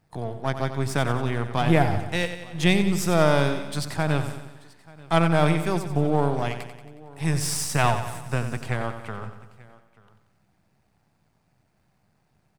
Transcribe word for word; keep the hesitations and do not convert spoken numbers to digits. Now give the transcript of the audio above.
Cool, like like we said earlier, but yeah. it, James uh, just kind of, I don't know, he feels more like his self than the character.